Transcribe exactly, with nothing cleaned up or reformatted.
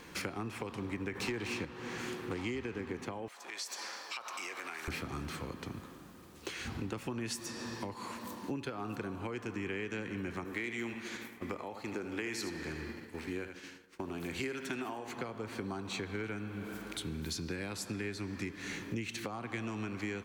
Verantwortung in der Kirche, weil jeder, der getauft ist, hat irgendeine Verantwortung. Und davon ist auch unter anderem heute die Rede im Evangelium, aber auch in den Lesungen, wo wir von einer Hirtenaufgabe für manche hören, zumindest in der ersten Lesung, die nicht wahrgenommen wird.